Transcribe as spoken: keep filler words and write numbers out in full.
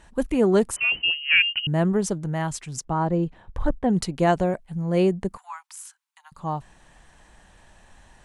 With the elixir, members of the master's body put them together and laid the corpse in a coffin.